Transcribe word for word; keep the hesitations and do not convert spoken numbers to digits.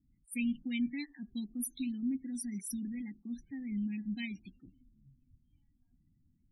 Se encuentra a pocos kilómetros al sur de la costa del mar Báltico.